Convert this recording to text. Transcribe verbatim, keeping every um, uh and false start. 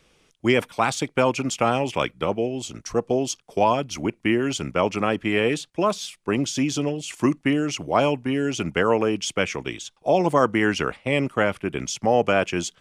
We have classic Belgian styles like doubles and triples, quads, wit beers, and Belgian I P As, plus spring seasonals, fruit beers, wild beers, and barrel-aged specialties. All of our beers are handcrafted in small batches